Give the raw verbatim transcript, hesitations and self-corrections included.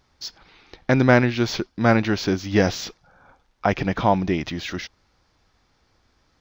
And the manager, manager says, yes, I can accommodate you through